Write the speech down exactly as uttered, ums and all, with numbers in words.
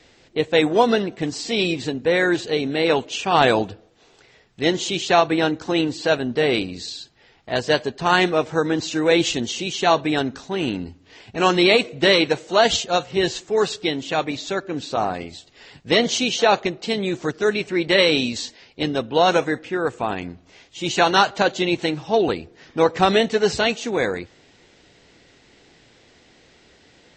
If a woman conceives and bears a male child, then she shall be unclean seven days. As at the time of her menstruation, she shall be unclean. And on the eighth day, the flesh of his foreskin shall be circumcised. Then she shall continue for thirty-three days in the blood of her purifying. She shall not touch anything holy, nor come into the sanctuary.